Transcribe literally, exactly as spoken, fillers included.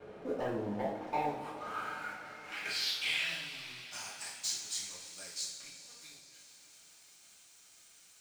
and mop off. The scan activity of legs. People have been